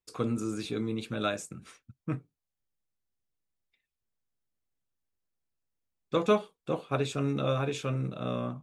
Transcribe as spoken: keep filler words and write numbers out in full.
Das konnten sie sich irgendwie nicht mehr leisten. Doch, doch, doch, hatte ich schon, äh, hatte ich schon äh,